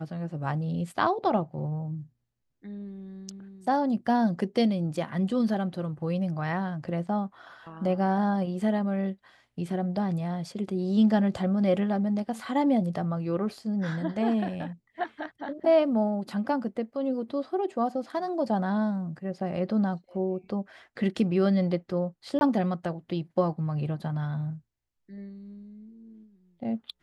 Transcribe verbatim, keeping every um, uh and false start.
가정에서 많이 싸우더라고. 음. 싸우니까 그때는 인제 안 좋은 사람처럼 보이는 거야. 그래서 아. 내가 이 사람을 이 사람도 아니야. 싫을 때 '이 인간을 닮은 애를 낳으면 내가 사람이 아니다.' 막 요럴 수는 있는데 근데 뭐 잠깐 그때뿐이고 또 서로 좋아서 사는 거잖아. 그래서 애도 낳고 그치. 또 그렇게 미웠는데 또 신랑 닮았다고 또 이뻐하고 막 이러잖아. 음. 네.